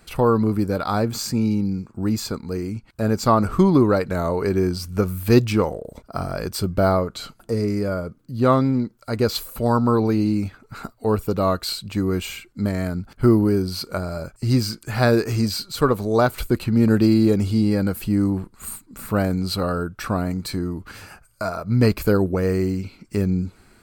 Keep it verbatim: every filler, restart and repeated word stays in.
horror movie that I've seen recently, and it's on Hulu right now. It is The Vigil. Uh, it's about a uh, young, I guess, formerly Orthodox Jewish man who is uh, he's had he's sort of left the community, and he and a few f- friends are trying to uh, make their way in